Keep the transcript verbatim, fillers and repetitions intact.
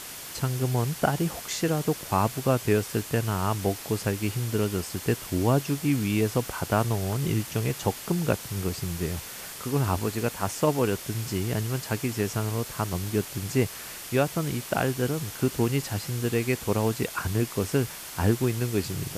창금은 딸이 혹시라도 과부가 되었을 때나 먹고 살기 힘들어졌을 때 도와주기 위해서 받아놓은 일종의 적금 같은 것인데요. 그걸 아버지가 다 써버렸든지 아니면 자기 재산으로 다 넘겼든지 여하튼 이 딸들은 그 돈이 자신들에게 돌아오지 않을 것을 알고 있는 것입니다.